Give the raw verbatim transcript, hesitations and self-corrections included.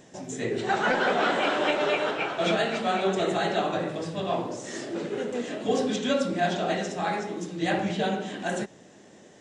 Zählt. Wahrscheinlich waren wir unserer Zeit da aber etwas voraus. Große Bestürzung herrschte eines Tages in unseren Lehrbüchern, als